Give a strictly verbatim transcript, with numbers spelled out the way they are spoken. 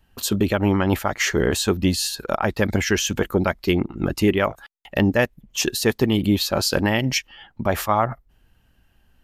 also becoming manufacturers of this uh, high temperature superconducting material. And that ch- certainly gives us an edge by far.